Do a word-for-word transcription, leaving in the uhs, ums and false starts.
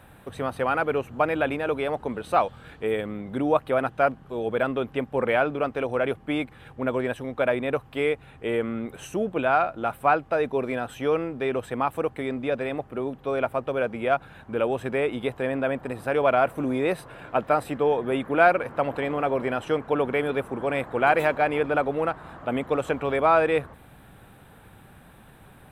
próxima semana, pero van en la línea de lo que ya hemos conversado. Eh, grúas que van a estar operando en tiempo real durante los horarios peak, una coordinación con Carabineros que eh, supla la falta de coordinación de los semáforos que hoy en día tenemos producto de la falta de operatividad de la U O C T y que es tremendamente necesario para dar fluidez al tránsito vehicular. Estamos teniendo una coordinación con los gremios de furgones escolares acá a nivel de la comuna, también con los centros de padres.